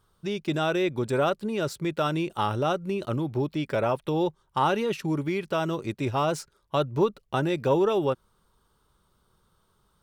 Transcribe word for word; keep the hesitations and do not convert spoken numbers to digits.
નદી કિનારે ગુજરાતની અસ્મિતાની આહલાદની અનુભૂતિ કરાવતો, આર્ય શૂરવીરતાનો ઇતિહાસ, અદભુત અને ગૌરવવંતો